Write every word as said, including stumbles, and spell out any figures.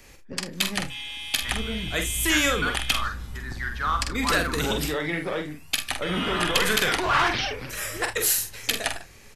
I see you! It is your job to mute that thing! Are you gonna go? Are you gonna go?